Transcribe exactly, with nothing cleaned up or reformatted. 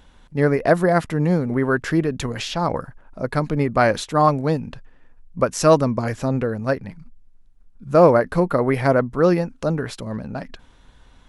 Nearly every afternoon we were treated to a shower, accompanied by a strong wind, but seldom by thunder and lightning. Though at Coca we had a brilliant thunderstorm at night.